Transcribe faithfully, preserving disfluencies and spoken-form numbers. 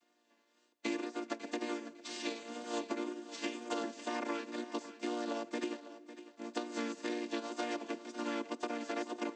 Y resulta que tenía un chingo, pero un chingo de sarro en el positivo de la batería. Entonces eh, yo no sabía por qué pues no me había puesto a revisar eso, pero